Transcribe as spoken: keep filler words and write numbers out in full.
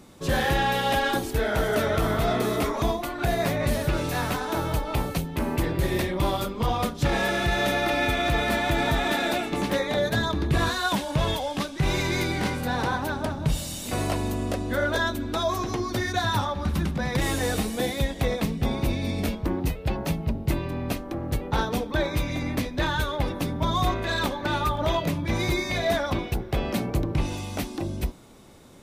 Chance girl, only now. Give me one more chance. And I'm down on my knees now. Girl, I know that I was as bad as a man can be. I don't blame you now if you walk down out on me. Yeah.